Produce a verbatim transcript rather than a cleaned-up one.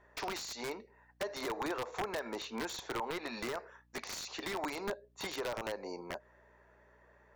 Twissin ad yawi ɣef unamek n usefru ilelli deg tsekliwin tigraɣlanin.